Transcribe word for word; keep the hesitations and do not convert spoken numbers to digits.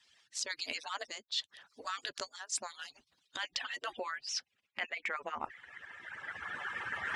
Sergei Ivanovich wound up the last line, untied the horse, and they drove off.